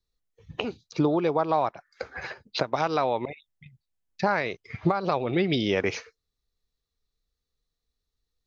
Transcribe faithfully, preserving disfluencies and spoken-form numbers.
รู้เลยว่ารอดอ่ะแต่บ้านเราอ่ะไม่ใช่บ้านเรามันไม่มีอะดิ